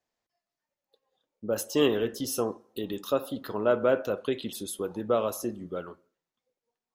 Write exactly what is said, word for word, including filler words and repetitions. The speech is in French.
Bastien est réticent et les trafiquants l'abattent après qu'il se soit débarrassé du ballon.